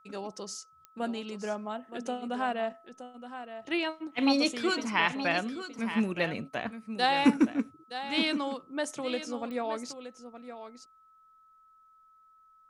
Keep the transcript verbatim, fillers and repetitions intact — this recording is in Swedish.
åt oss vaniljdrömmar. Utan det här är, utan det här är ren I mean, it could happen, I mean, it could men förmodligen happen. inte. Men förmodligen Nej, inte. Det är nog mest troligt i så fall jag.